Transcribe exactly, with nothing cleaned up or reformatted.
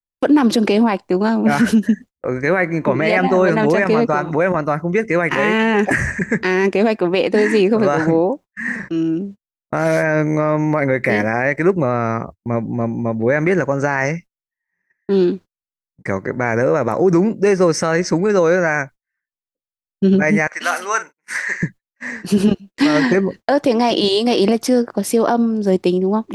Vẫn nằm trong kế hoạch đúng không? À, kế hoạch của mẹ Nghĩa em là thôi, vẫn nằm bố trong em kế hoàn hoạch toàn của bố em hoàn toàn không biết kế hoạch đấy. À, à kế hoạch của mẹ thôi gì không phải của Vâng. bố. Ừ. À, mọi người kể Thế. là cái lúc mà mà mà mà bố em biết là con trai ấy, Ừ. kiểu cái bà đỡ bà bảo ôi đúng đây rồi, sờ thấy súng ấy rồi là về nhà thịt lợn luôn. Mà thế Ơ thế ngày ý ngày ý là chưa có siêu âm giới tính đúng không?